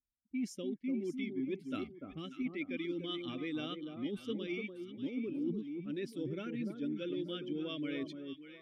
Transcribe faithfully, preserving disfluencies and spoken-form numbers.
સૌથી મોટી વિવિધતા ખાસી ટેકરીઓમાં આવેલા મૌસમઈ, મૌમલુહ અને સોહરારીઝ જંગલોમાં જોવા મળે છે.